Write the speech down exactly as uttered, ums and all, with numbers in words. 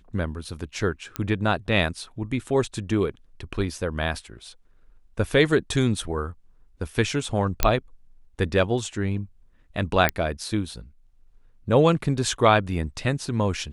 members of the church who did not dance would be forced to do it to please their masters. The favorite tunes were The Fisher's Hornpipe, The Devil's Dream, and Black-Eyed Susan. No one can describe the intense emotion